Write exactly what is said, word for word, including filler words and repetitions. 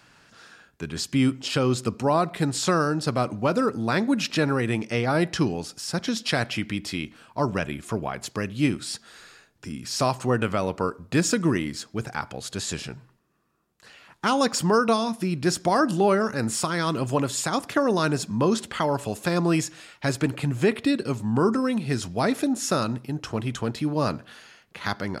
The dispute shows the broad concerns about whether language-generating A I tools such as ChatGPT are ready for widespread use. The software developer disagrees with Apple's decision. Alex Murdaugh, the disbarred lawyer and scion of one of South Carolina's most powerful families, has been convicted of murdering his wife and son in twenty twenty-one, capping